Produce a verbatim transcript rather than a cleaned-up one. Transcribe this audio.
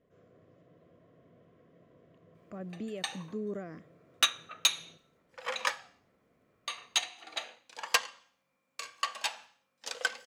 Побег, дура!